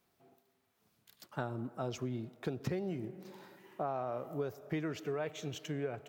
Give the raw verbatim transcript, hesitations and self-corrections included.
um, as we continue uh, with Peter's directions to, uh,